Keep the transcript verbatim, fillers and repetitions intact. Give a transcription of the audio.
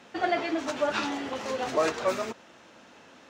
Talaga nagbubuhat ng luto lang.